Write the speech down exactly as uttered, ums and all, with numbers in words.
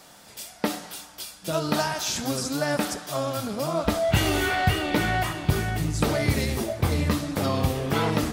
The latch was left unhooked. He's waiting in the rain.